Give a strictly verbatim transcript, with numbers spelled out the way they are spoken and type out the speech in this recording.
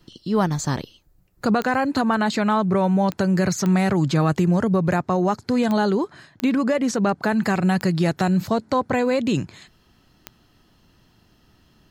Yuwanasari. Kebakaran Taman Nasional Bromo Tengger Semeru, Jawa Timur beberapa waktu yang lalu diduga disebabkan karena kegiatan foto prewedding